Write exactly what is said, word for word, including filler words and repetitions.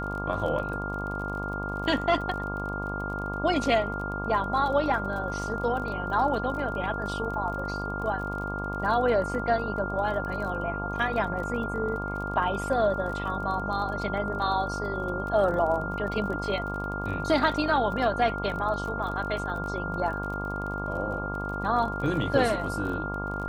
蛮好玩的。我以前养猫，我养了十多年，然后我都没有给它们梳毛的习惯。然后我有一次跟一个国外的朋友聊，他养的是一只白色的长毛猫，而且那只猫是耳聋，就听不见。嗯，所以他听到我没有在给猫梳毛，他非常惊讶。哦，然后可是米克斯不是